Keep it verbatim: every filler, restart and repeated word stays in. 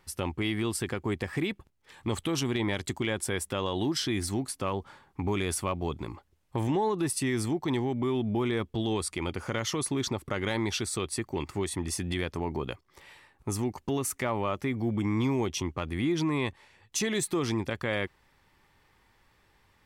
Там появился какой-то хрип, но в то же время артикуляция стала лучше, и звук стал более свободным. В молодости звук у него был более плоским. Это хорошо слышно в программе шестьсот секунд восемьдесят девятого года. Звук плосковатый, губы не очень подвижные, челюсть тоже не такая